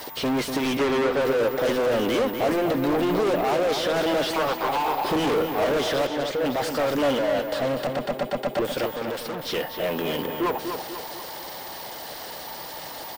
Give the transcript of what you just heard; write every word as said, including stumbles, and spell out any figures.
кеңестік идеологияға пайдаланды. Ал енді бүгінгі абай шығармашылығы күні, абай шығармашылығын басқаларынан танытып сұрақтан бастаңызшы әңгімені.